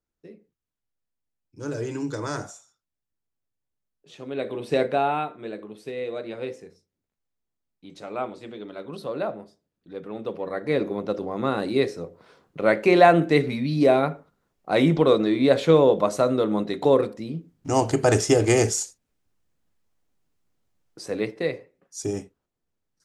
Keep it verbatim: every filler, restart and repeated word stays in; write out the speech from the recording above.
¿Sí? No la vi nunca más. Yo me la crucé acá, me la crucé varias veces. Y charlamos, siempre que me la cruzo hablamos. Le pregunto por Raquel, cómo está tu mamá y eso. Raquel antes vivía ahí por donde vivía yo, pasando el Montecorti. No, qué parecía que es. ¿Celeste? Sí.